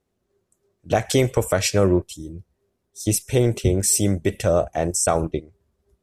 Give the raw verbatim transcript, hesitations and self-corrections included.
Lacking professional routine, his paintings seem bitter and sounding.